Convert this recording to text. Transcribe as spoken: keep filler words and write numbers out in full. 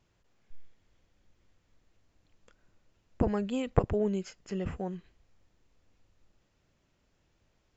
помоги пополнить телефон